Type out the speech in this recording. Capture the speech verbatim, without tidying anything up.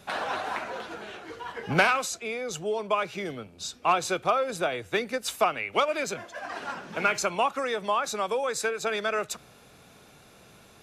Mouse ears worn by humans. I suppose they think it's funny. Well, it isn't. It makes a mockery of mice, and I've always said it's only a matter of time.